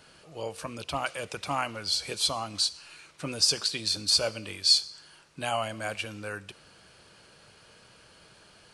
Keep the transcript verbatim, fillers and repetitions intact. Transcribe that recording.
well, from the time at the time was hit songs from the sixties and seventies. Now I imagine they're